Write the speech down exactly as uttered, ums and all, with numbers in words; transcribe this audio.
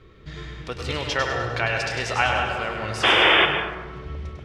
But the Tingle Chart will guide us to his island if we ever want to see it.